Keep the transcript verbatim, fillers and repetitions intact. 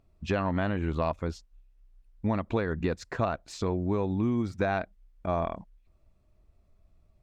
general manager's office when a player gets cut. So we'll lose that uh,